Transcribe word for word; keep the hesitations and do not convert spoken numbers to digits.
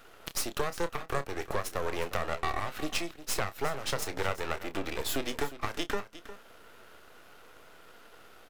Situată aproape de coasta orientală a Africii, se afla la șase grade latitudine sudică, adică